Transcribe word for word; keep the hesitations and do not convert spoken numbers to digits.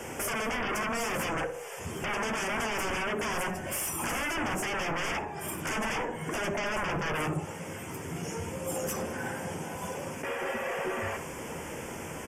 மசாலாவை